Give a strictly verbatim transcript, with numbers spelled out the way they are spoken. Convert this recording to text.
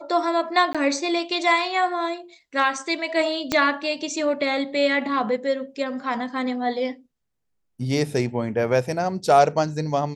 तो हम अपना घर से लेके जाएँ या वहीं रास्ते में कहीं जाके किसी होटल पे या ढाबे पे रुक के हम खाना खाने वाले हैं? ये सही पॉइंट है। वैसे ना हम चार पांच दिन वहां